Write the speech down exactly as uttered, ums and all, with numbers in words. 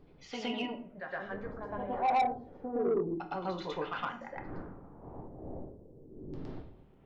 So you one hundred percent opposed to a concept.